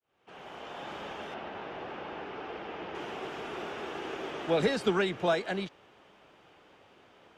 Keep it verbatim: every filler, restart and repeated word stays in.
Well, here's the replay, and he...